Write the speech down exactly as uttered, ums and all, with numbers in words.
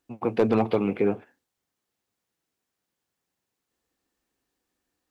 ممكن تقدم أكتر من كده.